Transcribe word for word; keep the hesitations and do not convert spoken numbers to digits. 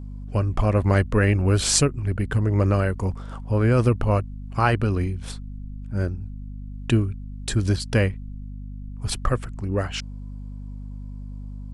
One part of my brain was certainly becoming maniacal, while the other part, I believes, and do to this day, was perfectly rational.